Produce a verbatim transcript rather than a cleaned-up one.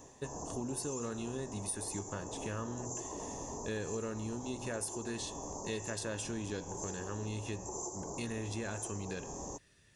خلوص اورانیوم دویست و سی و پنج که همون اورانیومیه که از خودش تشعشع ایجاد میکنه، همونیه که انرژی اتمی داره.